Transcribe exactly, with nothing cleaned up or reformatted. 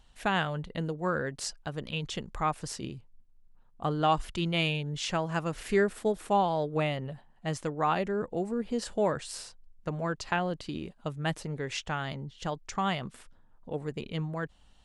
found in the words of an ancient prophecy. A lofty name shall have a fearful fall when, as the rider over his horse, the mortality of Metzengerstein shall triumph over the immortality